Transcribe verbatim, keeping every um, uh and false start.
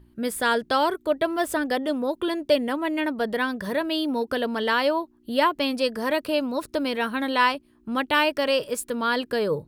मिसाल तौरु, कुटुंब सां गॾु मोकलुनि ते न वञण बदिरां घर में ई मोकल मल्हायो या पंहिंजे घर खे मुफ़्त में रहण लाइ मटाए करे इस्तेमालु कयो।